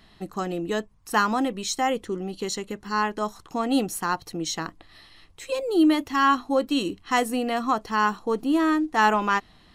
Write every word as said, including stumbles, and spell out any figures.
میکنیم یا زمان بیشتری طول میکشه که پرداخت کنیم ثبت میشن. توی نیمه تعهدی هزینه ها تعهدی ان، درآمد